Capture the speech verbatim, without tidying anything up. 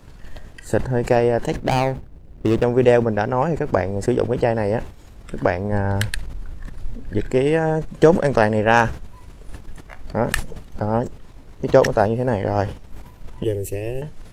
xịt hơi cay Takedown. Thì trong video mình đã nói thì các bạn sử dụng cái chai này á, các bạn uh, giật cái uh, chốt an toàn này ra. Đó, đó, cái chốt an toàn như thế này rồi. Giờ mình sẽ